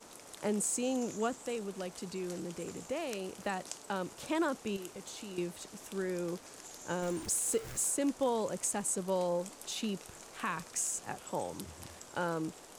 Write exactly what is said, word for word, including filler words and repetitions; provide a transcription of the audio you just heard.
and seeing what they would like to do in the day-to-day that um, cannot be achieved through um, si- simple, accessible, cheap hacks at home. Um,